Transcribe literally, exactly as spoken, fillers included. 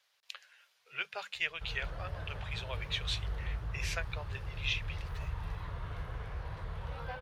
Le parquet requiert un an de prison avec sursis et cinq ans d'inéligibilité.